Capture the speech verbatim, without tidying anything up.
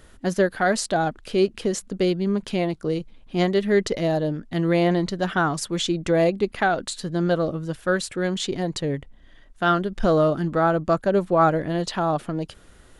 As their car stopped, Kate kissed the baby mechanically, handed her to Adam, and ran into the house, where she dragged a couch to the middle of the first room she entered, found a pillow, and brought a bucket of water and a towel from the kitchen.